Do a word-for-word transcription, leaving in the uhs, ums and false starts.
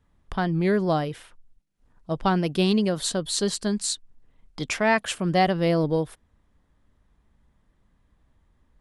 upon mere life, upon the gaining of subsistence, detracts from that available